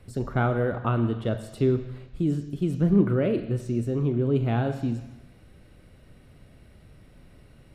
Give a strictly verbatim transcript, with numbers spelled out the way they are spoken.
Jamison Crowder on the Jets too. He's he's been great this season. He really has. He's